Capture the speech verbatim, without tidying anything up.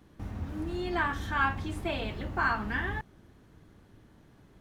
นี่ราคาพิเศษหรือเปล่านะ